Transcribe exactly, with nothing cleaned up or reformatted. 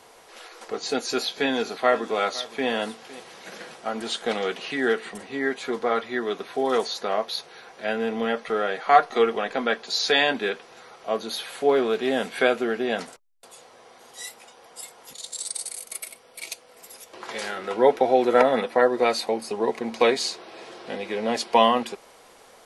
But since this fin is a fiberglass fin, I'm just going to adhere it from here to about here where the foil stops, and then when after I hot coat it, when I come back to sand it, I'll just foil it in, feather it in. And the rope will hold it on, and the fiberglass holds the rope in place, and you get a nice bond to